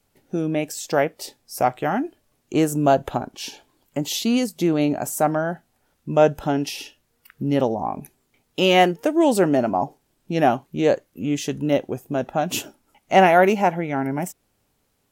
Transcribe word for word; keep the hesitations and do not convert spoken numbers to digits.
who makes striped sock yarn, is Mud Punch. And she is doing a summer Mud Punch knit along. And the rules are minimal. You know, you, you should knit with Mud Punch. And I already had her yarn in my...